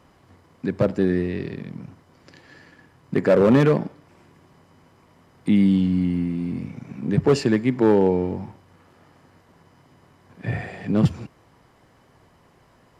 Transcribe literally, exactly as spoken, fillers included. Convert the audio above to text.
de parte de, de Carbonero, y después el equipo eh, no,